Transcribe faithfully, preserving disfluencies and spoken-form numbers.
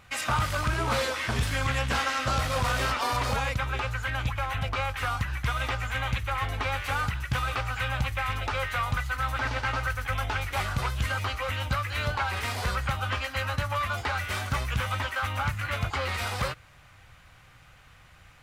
It's hard but we will. You scream when you're down and love go on your own way. Come and get us in the ika, I'm the get ya. Come and get us in the ika, I'm the get ya. Come and get us in the ika, I'm the get ya. Mess around with us and never let us come and trick ya. What you love me good, you don't feel like. Never stop the beginning and the world is got. Don't you never take that past the limitations.